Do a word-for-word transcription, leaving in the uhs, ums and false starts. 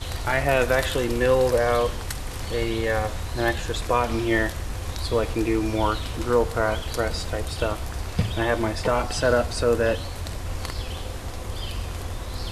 I have actually milled out a uh, an extra spot in here so I can do more drill press type stuff. And I have my stop set up so that